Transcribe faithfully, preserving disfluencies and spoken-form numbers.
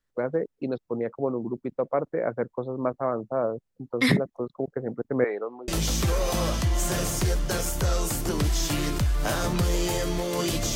clase y nos ponía como en un grupito aparte a hacer cosas más avanzadas. Entonces las cosas como que siempre se me dieron muy bien.